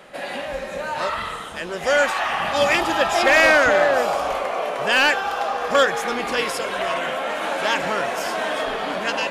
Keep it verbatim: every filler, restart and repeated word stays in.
Oh, and reverse. Oh, into the chair. That hurts. Let me tell you something, brother. That hurts.